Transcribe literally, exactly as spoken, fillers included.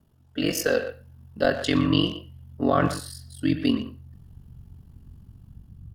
Please, sir, the chimney wants sweeping.